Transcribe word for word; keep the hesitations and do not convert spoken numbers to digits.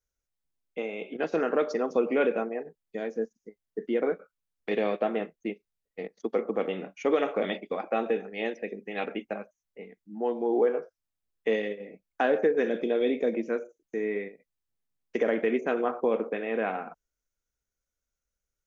Eh, y no solo en rock, sino en folclore también, que a veces eh, se pierde, pero también, sí, eh, súper, súper lindo. Yo conozco de México bastante también, sé que tiene artistas eh, muy, muy buenos. Eh, a veces en Latinoamérica quizás se se caracterizan más por tener a